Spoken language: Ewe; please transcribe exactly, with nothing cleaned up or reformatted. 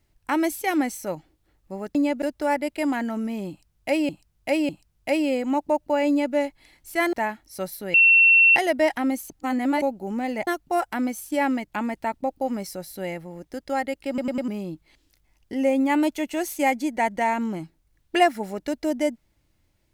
Ame sia ame sɔ. Vɔvɔ̃ nye be to aɖeke manɔmee eye eye eye mɔkpɔkpɔe nye be sia ta sɔsɔe. Ele be ame sia ame kpɔ gome le nakpɔ ame sia ame ametakpɔkpɔ me sɔsɔe vovototo aɖeke mee. Le nyametsotso sia dzi dada me kple vovototo de